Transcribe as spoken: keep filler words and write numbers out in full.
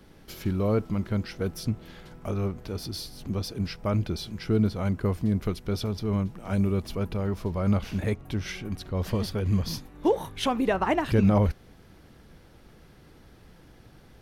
Viel Leute, man kann schwätzen. Also das ist was Entspanntes, ein schönes Einkaufen, jedenfalls besser, als wenn man ein oder zwei Tage vor Weihnachten hektisch ins Kaufhaus rennen muss. Huch, schon wieder Weihnachten. Genau.